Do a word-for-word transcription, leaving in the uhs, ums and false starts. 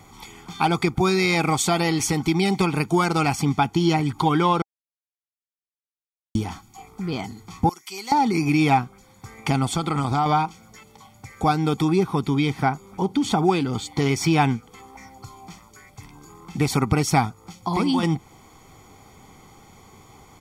a lo que puede rozar el sentimiento, el recuerdo, la simpatía, el color. Bien. Porque la alegría que a nosotros nos daba cuando tu viejo o tu vieja o tus abuelos te decían de sorpresa, hoy tengo en